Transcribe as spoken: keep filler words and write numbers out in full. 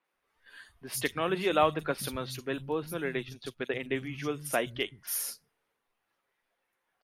This technology allowed the customers to build personal relationships with the individual psychics.